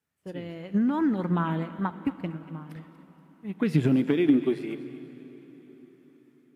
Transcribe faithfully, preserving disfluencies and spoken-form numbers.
Sì. Essere non normale, ma più che normale. E questi sono i periodi in cui si